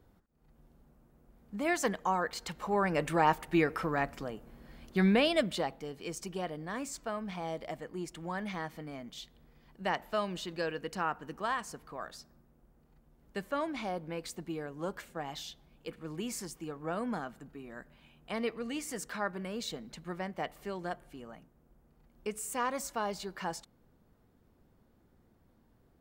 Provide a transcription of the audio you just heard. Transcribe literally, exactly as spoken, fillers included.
There's an art to pouring a draft beer correctly. Your main objective is to get a nice foam head of at least one half an inch. That foam should go to the top of the glass, of course. The foam head makes the beer look fresh, it releases the aroma of the beer, and it releases carbonation to prevent that filled up feeling. It satisfies your customer.